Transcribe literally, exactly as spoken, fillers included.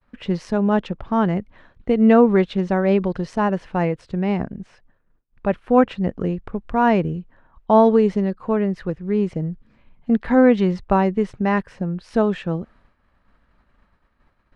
encroaches so much upon it that no riches are able to satisfy its demands. But fortunately, propriety, always in accordance with reason, encourages by this maxim social